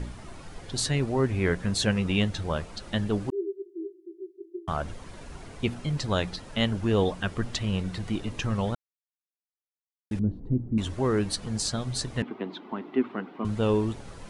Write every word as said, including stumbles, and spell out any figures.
To say a word here concerning the intellect and the will of God. If intellect and will appertain to the eternal, we must take these words in some significance quite different from those